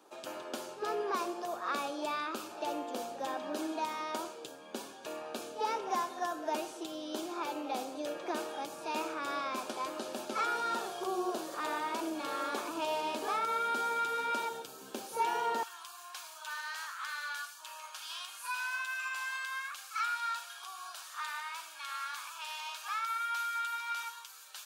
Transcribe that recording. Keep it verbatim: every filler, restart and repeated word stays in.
Membantu ayah dan juga bunda, jaga kebersihan dan juga kesehatan. Aku anak hebat, semua aku bisa. Aku anak hebat.